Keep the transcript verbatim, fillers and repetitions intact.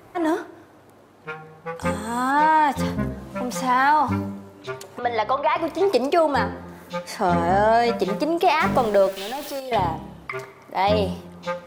Anh hả? À, không sao. Mình là con gái của Chính Chỉnh Chu mà. Trời ơi, chỉnh chính cái áp còn được nữa, nói chi là... Đây,